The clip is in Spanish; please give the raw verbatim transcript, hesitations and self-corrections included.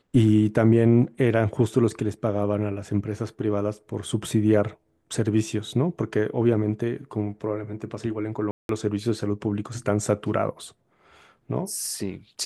y también eran justo los que les pagaban a las empresas privadas por subsidiar servicios, ¿no? Porque obviamente, como probablemente pasa igual en Colombia, los servicios de salud públicos están saturados, ¿no? Sí,